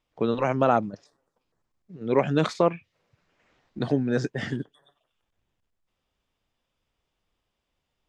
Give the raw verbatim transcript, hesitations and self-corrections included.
كنا نروح الملعب مثلا، نروح نخسر، نقوم منزل.